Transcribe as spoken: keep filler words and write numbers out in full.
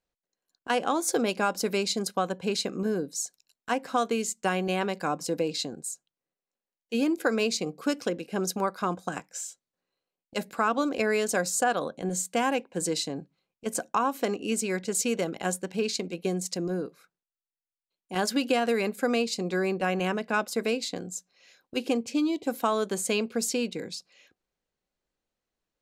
I also make observations while the patient moves. I call these dynamic observations. The information quickly becomes more complex. If problem areas are subtle in the static position, it's often easier to see them as the patient begins to move. As we gather information during dynamic observations, we continue to follow the same procedures,